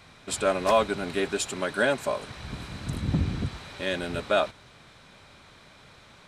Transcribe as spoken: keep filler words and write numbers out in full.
was down in Ogden and gave this to my grandfather. And in about